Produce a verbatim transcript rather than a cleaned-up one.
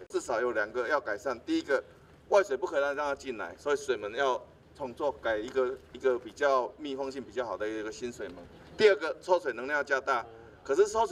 至少有两个要改善。第一个，外水不可以让让它进来，所以水门要重做，改一个一个比较密封性比较好的一个新水门。第二个，抽水能量要加大，可是抽水